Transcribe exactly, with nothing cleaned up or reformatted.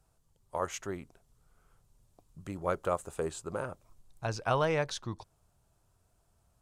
our street be wiped off the face of the map. As L A X grew